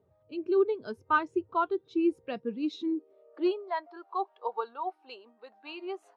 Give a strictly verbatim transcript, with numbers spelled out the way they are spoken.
including a spicy cottage cheese preparation, green lentil cooked over low flame with various